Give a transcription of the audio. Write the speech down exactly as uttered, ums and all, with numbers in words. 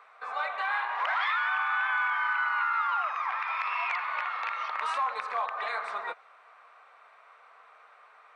Like that? The song is called Dance with the